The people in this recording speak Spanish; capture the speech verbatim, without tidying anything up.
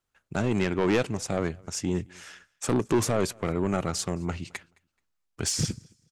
Nadie ni el gobierno sabe, así, solo tú sabes por alguna razón mágica. Pues